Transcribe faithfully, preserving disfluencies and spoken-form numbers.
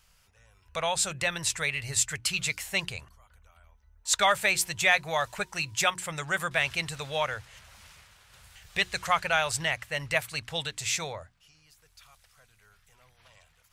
but also demonstrated his strategic thinking. Scarface the jaguar quickly jumped from the riverbank into the water, bit the crocodile's neck, then deftly pulled it to shore.